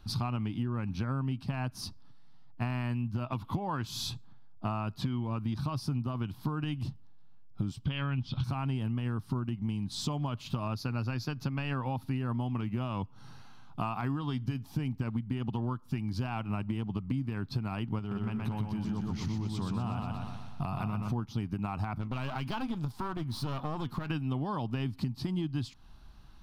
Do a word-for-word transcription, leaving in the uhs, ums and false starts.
Chana Meira and Jeremy Katz. And, uh, of course, uh, to uh, the Chassan David Fertig, whose parents, Chani and Meir Fertig, mean so much to us. And as I said to Meir off the air a moment ago, uh, I really did think that we'd be able to work things out and I'd be able to be there tonight, whether it meant going to Israel for Shavuos or not. Uh, and unfortunately, it did not happen. But I, I got to give the Fertigs uh, all the credit in the world. They've continued this